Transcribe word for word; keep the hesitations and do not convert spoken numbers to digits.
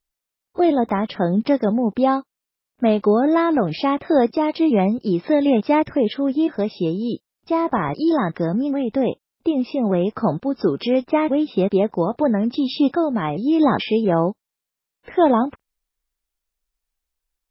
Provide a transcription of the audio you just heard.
为了达成这个目标，美国拉拢沙特加支援以色列加退出伊核协议，加把伊朗革命卫队定性为恐怖组织，加威胁别国不能继续购买伊朗石油。特朗普